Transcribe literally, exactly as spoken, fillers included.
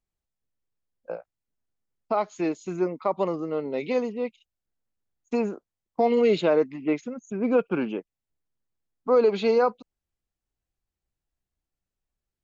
E, Taksi sizin kapınızın önüne gelecek. Siz konumu işaretleyeceksiniz, sizi götürecek. Böyle bir şey yaptı.